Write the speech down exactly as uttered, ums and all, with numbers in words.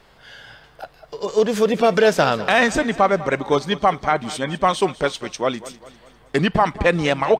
Odi for nipa bresa no. Eh say nipa be bre because nipa mpa adusua nipa so mpa spirituality. E nipa mpa ne ma wo